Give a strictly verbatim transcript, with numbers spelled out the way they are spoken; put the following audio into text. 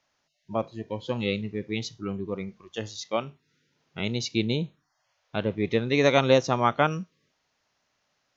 empat tujuh nol ya, ini P P nya sebelum dikurangi purchase diskon. Nah ini segini, ada beda. Nanti kita akan lihat samakan